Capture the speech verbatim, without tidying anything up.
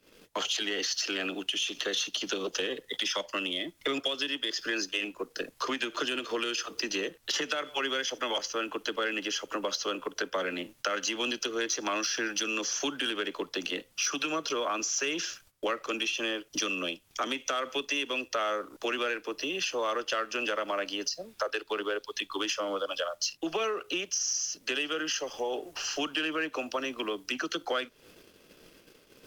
Australia এসেছিলেন উচ্চশিক্ষায় শিক্ষিত হতে একটি স্বপ্ন নিয়ে এবং পজিটিভ এক্সপিরিয়েন্স গেইন করতে। খুবই দুঃখজনক হলেও সত্যি যে সে তার পরিবারের স্বপ্ন বাস্তবায়ন করতে পারেনি, নিজের স্বপ্ন বাস্তবায়ন করতে পারেনি। তার জীবন দিতে হয়েছে মানুষের জন্য ফুড ডেলিভারি করতে গিয়ে, শুধুমাত্র আনসেফ ওয়ার্ক কন্ডিশনের জন্যই। আমি তার প্রতি এবং তার পরিবারের প্রতি সহ আরো চারজন যারা মারা গিয়েছেন তাদের পরিবারের প্রতি গভীর সমবেদনা জানাচ্ছি। উবার ইটস ডেলিভারি সহ ফুড ডেলিভারি কোম্পানিগুলো বিগত কয়েক